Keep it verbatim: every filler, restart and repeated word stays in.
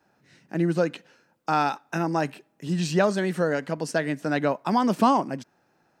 And he was like, uh, and I'm like, he just yells at me for a couple seconds. Then I go, I'm on the phone. I just